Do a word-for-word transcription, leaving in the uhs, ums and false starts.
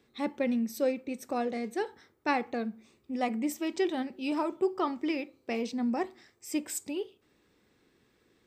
happening. So it is called as a pattern. Like this way children, you have to complete page number sixty.